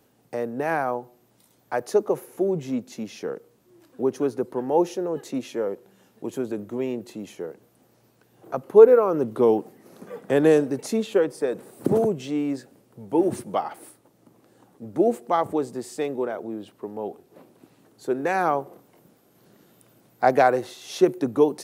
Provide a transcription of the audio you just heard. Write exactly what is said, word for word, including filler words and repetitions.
And now I took a Fuji t-shirt, which was the promotional t-shirt, which was the green t-shirt. I put it on the goat, and then the t-shirt said Fuji's Boof Boff. Boof Boff was the single that we was promoting. So now I got to ship the goat